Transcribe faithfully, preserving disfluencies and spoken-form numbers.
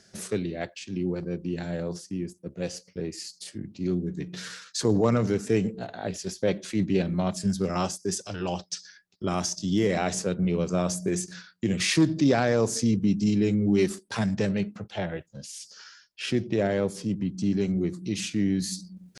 fully actually whether the I L C is the best place to deal with it. So one of the things, I suspect Phoebe and Martins were asked this a lot last year. I certainly was asked this, you know, should the I L C be dealing with pandemic preparedness? Should the I L C be dealing with issues